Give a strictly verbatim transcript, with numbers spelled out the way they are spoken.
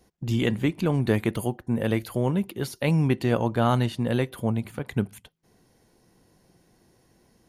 Die Entwicklung der gedruckten Elektronik ist eng mit der organischen Elektronik verknüpft.